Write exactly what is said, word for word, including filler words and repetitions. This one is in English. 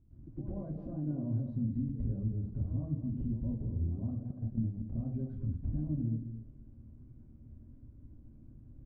Before I sign out, I'll have some details as to how you can keep up with a lot of fascinating projects from talented